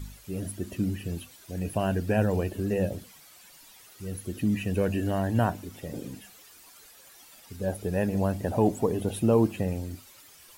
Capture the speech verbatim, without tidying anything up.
The institutions, when they find a better way to live, the institutions are designed not to change. The best that anyone can hope for is a slow change,